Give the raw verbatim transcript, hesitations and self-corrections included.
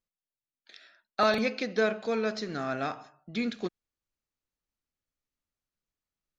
Qal jekk id-dar kollha tingħalaq din tkun